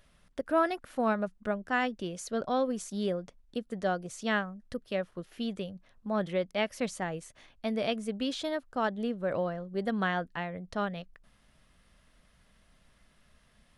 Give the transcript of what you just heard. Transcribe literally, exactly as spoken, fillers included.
The chronic form of bronchitis will always yield, if the dog is young, to careful feeding, moderate exercise, and the exhibition of cod liver oil with a mild iron tonic.